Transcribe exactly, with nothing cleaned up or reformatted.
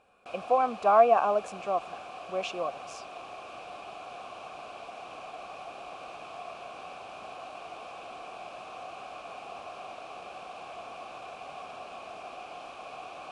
Inform Daria Alexandrovna where she orders.